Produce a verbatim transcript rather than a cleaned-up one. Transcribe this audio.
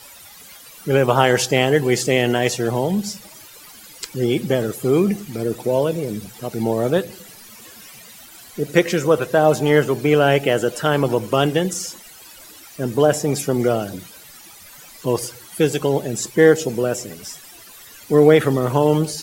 We live a higher standard. We stay in nicer homes. We eat better food, better quality, and probably more of it. It pictures what the thousand years will be like as a time of abundance and blessings from God, both physical and spiritual blessings. We're away from our homes,